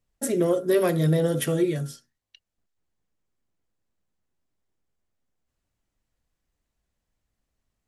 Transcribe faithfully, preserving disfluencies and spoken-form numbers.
sino de mañana en ocho días.